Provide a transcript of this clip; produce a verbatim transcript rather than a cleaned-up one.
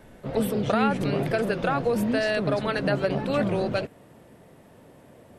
kus sunt brad, cărți de dragoste, romane de aventură.